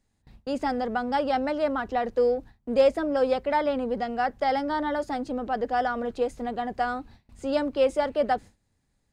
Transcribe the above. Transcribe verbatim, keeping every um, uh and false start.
ఈ సందర్భంగా ఎమ్మెల్యే మాట్లాడుతూ దేశంలో ఎక్కడా లేని విధంగా తెలంగాణలో సంక్షేమ పథకాలు అమలు చేస్తున్న ఘనత సీఎం కేసీఆర్ కే దక్